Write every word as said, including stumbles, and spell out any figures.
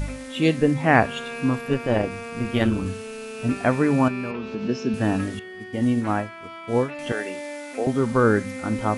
She had been hatched from a fifth egg to begin with, and everyone knows the disadvantage of beginning life with four sturdy, older birds on top